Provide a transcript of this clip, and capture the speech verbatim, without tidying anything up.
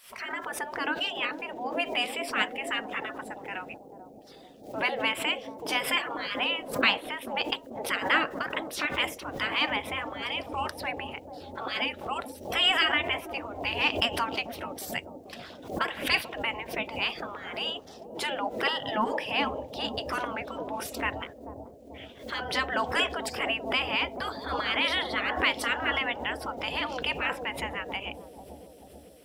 खाना पसंद करोगे या फिर वो भी देसी स्वाद के साथ खाना पसंद करोगे? वेल well, वैसे जैसे हमारे स्पाइसेस में एक ज़्यादा और अच्छा टेस्ट होता है, वैसे हमारे फ्रूट्स में भी है। हमारे फ्रूट्स कई ज़्यादा टेस्टी होते हैं एक्सोटिक फ्रूट्स से। और फिफ्थ बेनिफिट है हमारी जो लोकल लोग हैं उनकी इकोनॉमी को बूस्ट करना। हम जब लोकल कुछ खरीदते हैं तो हमारे जो जान पहचान वाले वेंडर्स होते हैं उनके पास पैसे जाते हैं।